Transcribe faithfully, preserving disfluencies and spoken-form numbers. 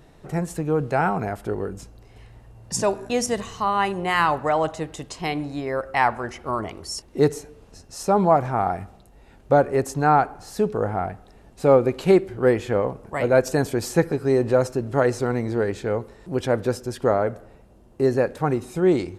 It tends to go down afterwards. So is it high now relative to ten-year average earnings? It's somewhat high, but it's not super high. So the CAPE ratio, right. uh, that stands for cyclically adjusted price earnings ratio, which I've just described, is at twenty-three.